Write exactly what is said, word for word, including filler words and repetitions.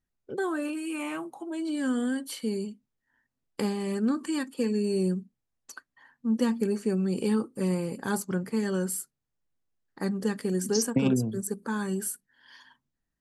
Não, ele é um comediante. É, não tem aquele, não tem aquele filme eu, é, As Branquelas? É, não tem aqueles dois atores Sim, principais?